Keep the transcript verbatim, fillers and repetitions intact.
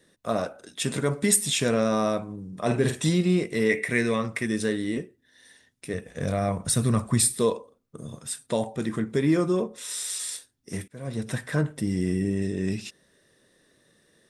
Allora, centrocampisti c'era mh, Albertini e credo anche Desailly, che era stato un acquisto eh, top di quel periodo. E però gli attaccanti.